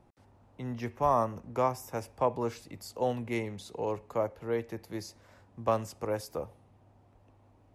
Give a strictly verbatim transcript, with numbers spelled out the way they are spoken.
In Japan, Gust has published its own games or cooperated with Banpresto.